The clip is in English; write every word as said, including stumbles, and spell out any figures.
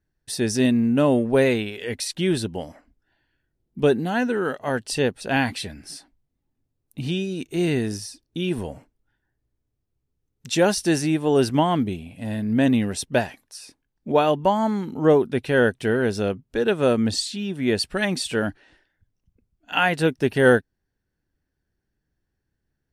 This is in no way excusable, but neither are Tip's actions. He is evil. Just as evil as Mombi in many respects. While Baum wrote the character as a bit of a mischievous prankster, I took the character